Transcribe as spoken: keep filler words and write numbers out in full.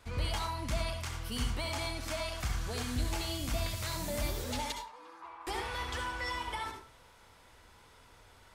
Be on deck, keep it in check. When you need that, I'ma let you have.